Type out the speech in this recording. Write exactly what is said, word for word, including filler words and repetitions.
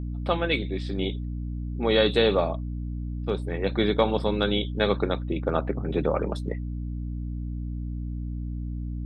玉ねぎと一緒にもう焼いちゃえば、そうですね。焼く時間もそんなに長くなくていいかなって感じではありますね。